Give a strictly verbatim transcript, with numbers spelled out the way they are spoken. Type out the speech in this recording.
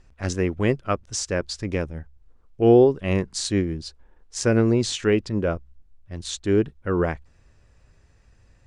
As they went up the steps together, old Aunt Suse suddenly straightened up and stood erect.